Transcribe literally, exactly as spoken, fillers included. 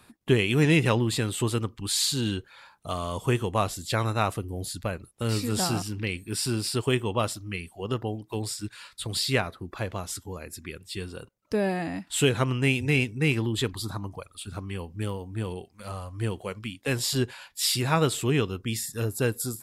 对，因为那条路线说真的不是呃辉狗 bus 加拿大分公司办的，但是这是是美是是辉狗 bus 美国的公司从西雅图派 bus 过来这边接人。对，所以他们那那那个路线不是他们管的，所以他们没有没有没有呃没有关闭。但是其他的所有的 B C 呃在这